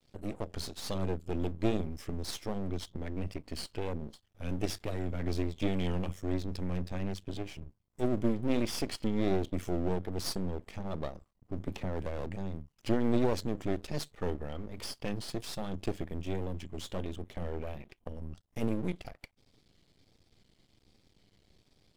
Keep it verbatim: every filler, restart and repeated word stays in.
at the opposite side of the lagoon from the strongest magnetic disturbance, and this gave Agassiz Junior enough reason to maintain his position. It would be nearly sixty years before work of a similar caliber would be carried out again. During the U S nuclear test program, extensive scientific and geological studies were carried out on Eniwetok.